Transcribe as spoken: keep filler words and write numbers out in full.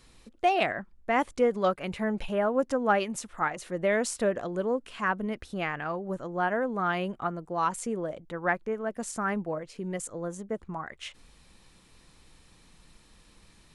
There! Beth did look and turned pale with delight and surprise, for there stood a little cabinet piano with a letter lying on the glossy lid, directed like a signboard to Miss Elizabeth March.